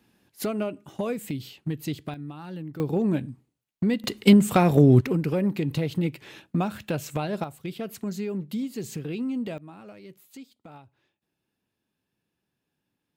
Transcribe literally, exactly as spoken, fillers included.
sondern häufig mit sich beim Malen gerungen. Mit Infrarot- und Röntgentechnik macht das Wallraf-Richartz-Museum dieses Ringen der Maler jetzt sichtbar.